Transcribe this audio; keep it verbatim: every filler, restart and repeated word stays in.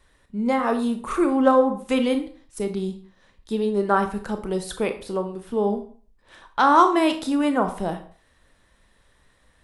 "Now, you cruel old villain," said he, giving the knife a couple of scrapes along the floor, "I'll make you an offer."